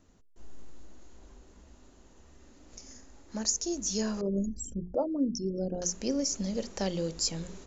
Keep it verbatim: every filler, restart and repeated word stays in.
морские дьяволы судьба могила разбилась на вертолете